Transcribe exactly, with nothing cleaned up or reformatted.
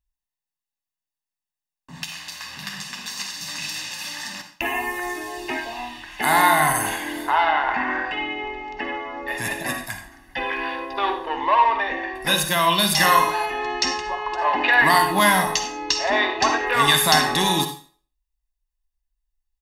Ah. Ah. Super Monet. Let's go, let's go. Okay. Rockwell. Hey, what it do? And yes, I do.